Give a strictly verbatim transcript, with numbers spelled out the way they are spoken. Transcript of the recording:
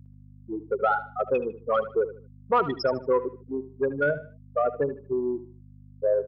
Instagram. I think it's trying to, might be some sort of excuse in there, but I think the, the